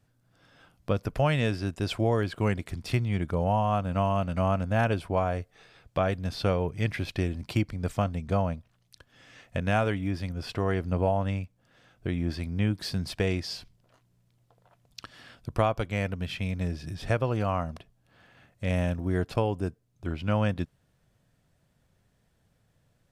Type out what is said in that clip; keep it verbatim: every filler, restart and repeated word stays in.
But the point is that this war is going to continue to go on and on and on, and that is why Biden is so interested in keeping the funding going. And now they're using the story of Navalny. They're using nukes in space. The propaganda machine is, is heavily armed, and we are told that there's no end to